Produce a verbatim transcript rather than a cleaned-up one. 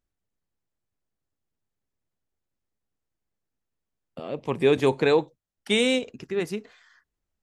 Ay, por Dios, yo creo que... ¿Qué te iba a decir?